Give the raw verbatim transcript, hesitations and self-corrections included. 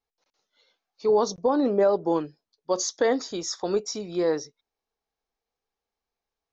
He was born in Melbourne, but spent his formative years